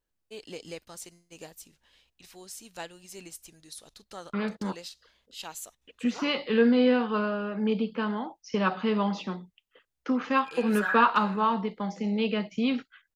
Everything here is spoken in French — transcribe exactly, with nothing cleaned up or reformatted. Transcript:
les, les pensées négatives. Il faut aussi valoriser l'estime de soi tout en, tout en Mmh. les ch- chassant. Tu Tu vois? sais, le meilleur euh, médicament, c'est la prévention. Tout faire pour ne pas Exactement. avoir des pensées négatives